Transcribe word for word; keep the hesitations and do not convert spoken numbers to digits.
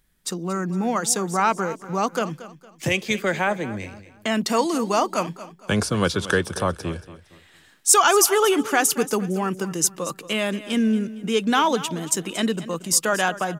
to learn more. So Robert, welcome. Thank you for having me. And Tolu, welcome. Thanks so much. It's great to talk to you. So I was really impressed with the warmth of this book. And in the acknowledgments at the end of the book, you start out by